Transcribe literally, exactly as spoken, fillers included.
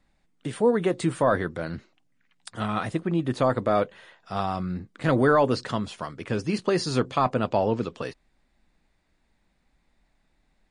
Before we get too far here, Ben, uh, I think we need to talk about um, kind of where all this comes from, because these places are popping up all over the place.